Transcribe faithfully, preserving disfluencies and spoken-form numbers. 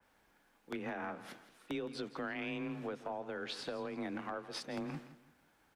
We have fields of grain with all their sowing and harvesting.